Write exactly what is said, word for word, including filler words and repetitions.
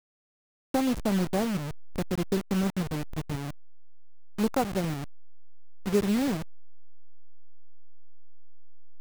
Сами-сами дальние, которые только можно было придумать. Ну как дальние? Дверные?